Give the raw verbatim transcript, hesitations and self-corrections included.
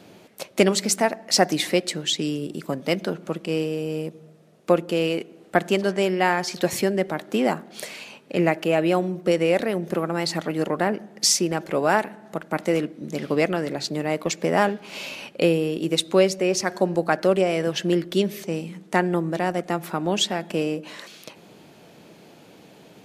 tenemos que estar satisfechos y, y contentos porque, porque partiendo de la situación de partida en la que había un P D R, un Programa de Desarrollo Rural, sin aprobar por parte del, del Gobierno de la señora de Cospedal, eh, y después de esa convocatoria de dos mil quince tan nombrada y tan famosa que